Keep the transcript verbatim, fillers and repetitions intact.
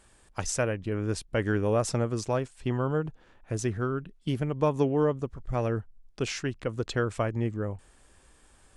I said I'd give this beggar the lesson of his life, he murmured, as he heard, even above the whir of the propeller, the shriek of the terrified Negro.